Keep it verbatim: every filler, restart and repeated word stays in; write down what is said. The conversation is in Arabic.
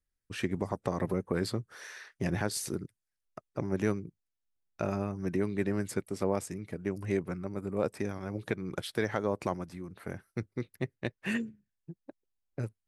مش يجيبوا حتى عربية كويسة. يعني حاسس مليون آه مليون جنيه من ست سبع سنين كان ليهم هيبة، انما دلوقتي يعني ممكن اشتري حاجة واطلع مديون. ف